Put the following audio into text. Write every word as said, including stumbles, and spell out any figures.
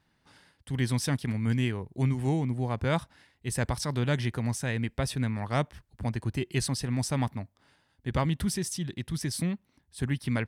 tous les anciens qui m'ont mené au, au nouveau, au nouveau rappeur. Et c'est à partir de là que j'ai commencé à aimer passionnément le rap, au point d'écouter essentiellement ça maintenant. Mais parmi tous ces styles et tous ces sons, celui qui m'a le